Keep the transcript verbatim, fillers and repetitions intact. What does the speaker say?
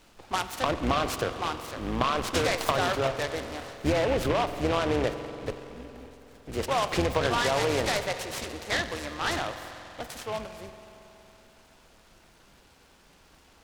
Monster? On, monster. Monster. Monster. You guys starved up there, didn't you? Yeah, it was rough. You know, I mean, the, the just well, peanut butter jelly. Well, you guys actually shooting terrible in your minos. Let's just roll in the